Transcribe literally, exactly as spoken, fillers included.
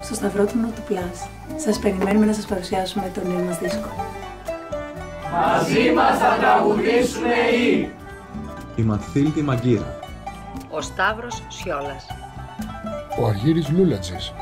Στο Σταυρό του Νότου Plus. Σας περιμένουμε να σας παρουσιάσουμε το νέο μας δίσκο. Μαζί μας θα τραγουδήσουνε οι... η Μαθήλτη Μαγκύρα, ο Σταύρος Σιόλας, ο Αργύρης Λούλατζης,